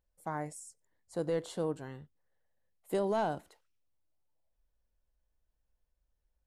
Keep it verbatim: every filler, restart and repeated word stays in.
sacrifice so their children feel loved.